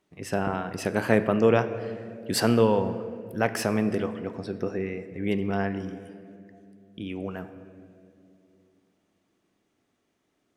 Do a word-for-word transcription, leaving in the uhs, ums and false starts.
esa, esa caja de Pandora y usando laxamente los, los conceptos de, de bien y mal y, y una